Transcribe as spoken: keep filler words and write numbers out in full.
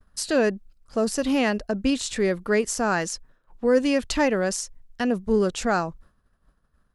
stood, close at hand, a beech tree of great size, worthy of Tityrus and of Boulatruelle.